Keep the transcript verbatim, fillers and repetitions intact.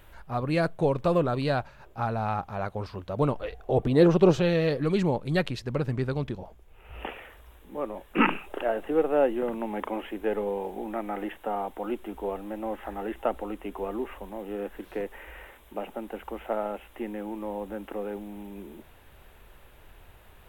habría cortado la vía a la, a la consulta. Bueno, eh, ¿opináis vosotros eh, lo mismo? Iñaki, si te parece, empiezo contigo. Bueno, a decir verdad, yo no me considero un analista político, al menos analista político al uso, ¿no? Quiero decir que bastantes cosas tiene uno dentro de un